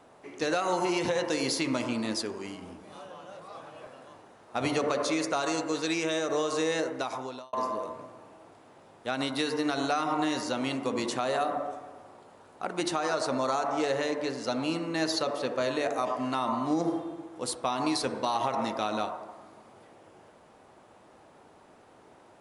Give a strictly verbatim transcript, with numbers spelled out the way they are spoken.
इब्तिदा हुई है तो इसी महीने से हुई। अभी जो पच्चीस तारीख गुजरी है रोज़े दहवुल अर्ज़, यानी जिस दिन अल्लाह ने ज़मीन को बिछाया, और बिछाया से मुराद ये है कि ज़मीन ने सबसे पहले अपना मुंह उस पानी से बाहर निकाला।